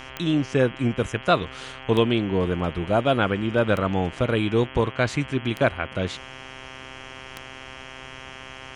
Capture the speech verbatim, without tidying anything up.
interceptado o domingo de madrugada na avenida de Ramón Ferreiro por casi triplicar a taxa